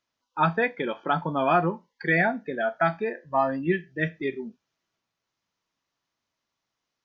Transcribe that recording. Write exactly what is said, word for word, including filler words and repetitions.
hace que los franco-navarros crean que el ataque va a venir desde Irún.